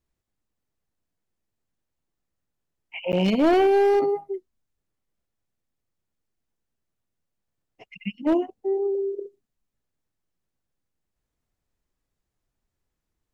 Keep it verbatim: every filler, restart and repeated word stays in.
へえ、へえ。